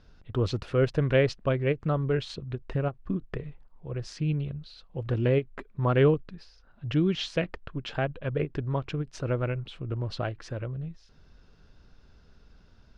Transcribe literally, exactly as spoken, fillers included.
It was at first embraced by great numbers of the Therapeutae, or Essenians, of the Lake Mareotis, a Jewish sect which had abated much of its reverence for the Mosaic ceremonies.